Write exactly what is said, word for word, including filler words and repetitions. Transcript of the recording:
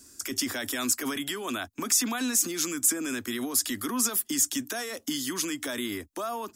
Тихоокеанского региона. Максимально снижены цены на перевозки грузов из Китая и Южной Кореи. ПАО